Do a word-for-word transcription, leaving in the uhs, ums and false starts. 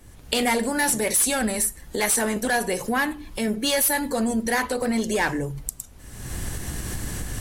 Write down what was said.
En algunas versiones, las aventuras de Juan empiezan con un trato con el diablo.